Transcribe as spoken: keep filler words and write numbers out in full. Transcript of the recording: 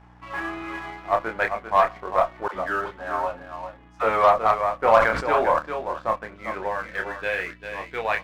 I've been making pots for about forty years now, and so I, I feel like I'm still learning. There's something new to learn every day. I feel like